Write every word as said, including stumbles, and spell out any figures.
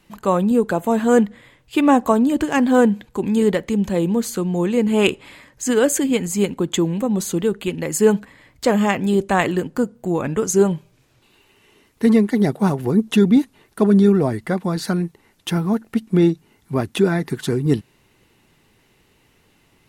có nhiều cá voi hơn, khi mà có nhiều thức ăn hơn, cũng như đã tìm thấy một số mối liên hệ giữa sự hiện diện của chúng và một số điều kiện đại dương, chẳng hạn như tại lượng cực của Ấn Độ Dương. Thế nhưng các nhà khoa học vẫn chưa biết có bao nhiêu loài cá voi xanh Chagos pygmy và chưa ai thực sự nhìn